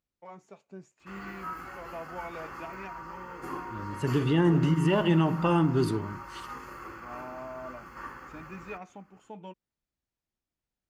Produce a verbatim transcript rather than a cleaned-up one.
un certain style, histoire d'avoir la dernière mode. Ça devient un désert et non pas un besoin. Voilà. C'est un désir à cent pour cent dans